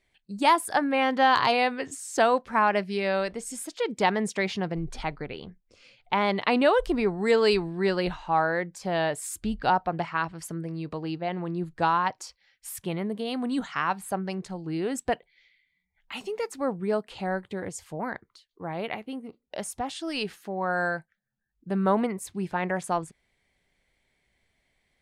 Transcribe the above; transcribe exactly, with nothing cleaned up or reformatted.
Yes, Amanda, I am so proud of you. This is such a demonstration of integrity. And I know it can be really, really hard to speak up on behalf of something you believe in when you've got skin in the game, when you have something to lose. But I think that's where real character is formed, right? I think especially for the moments we find ourselves